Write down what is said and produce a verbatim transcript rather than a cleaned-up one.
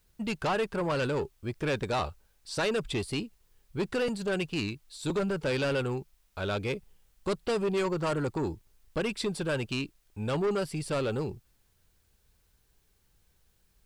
ఇలాంటి కార్యక్రమాలలో విక్రేతగా sign up చేసి, విక్రయించడానికి సుగంధ తైలాలను, అలాగే కొత్త వినియోగదారులకు పరీక్షించడానికి నమూనా సీసాలను